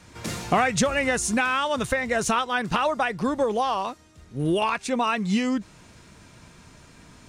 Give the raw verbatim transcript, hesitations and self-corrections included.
All right, joining us now on the Fan Gas Hotline, powered by Gruber Law. Watch him on YouTube.